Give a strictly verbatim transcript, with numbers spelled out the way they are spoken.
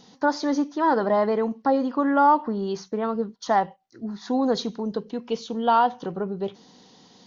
Prossima settimana dovrei avere un paio di colloqui, speriamo che, cioè, su uno ci punto più che sull'altro, proprio perché